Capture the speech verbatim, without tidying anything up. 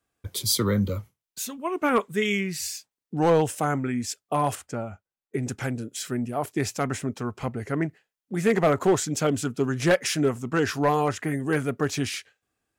to surrender. So what about these royal families after independence for India, after the establishment of the Republic? I mean, we think about, of course, in terms of the rejection of the British Raj, getting rid of the British